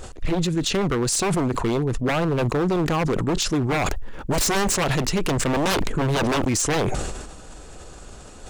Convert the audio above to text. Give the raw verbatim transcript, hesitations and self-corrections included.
Page of the chamber was serving the queen with wine in a golden goblet richly wrought, which Lancelot had taken from a knight whom he had lately slain.